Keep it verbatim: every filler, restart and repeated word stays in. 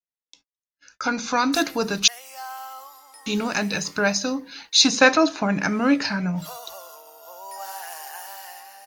Confronted with a cappuccino and espresso, she settled for an Americano.